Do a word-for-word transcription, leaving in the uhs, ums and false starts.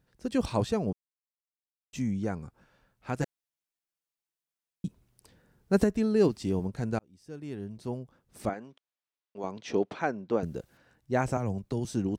这就好像我剧一样啊，他在那在第六节，我们看到以色列人中凡王求判断的，押沙龙都是如